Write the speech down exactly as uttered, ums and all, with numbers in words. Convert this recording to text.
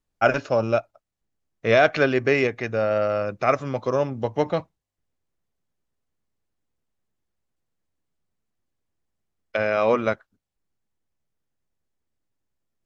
عارفها ولا لا؟ هي اكله ليبيه كده. انت عارف المكرونه المبكبكه؟ آه، اقول لك.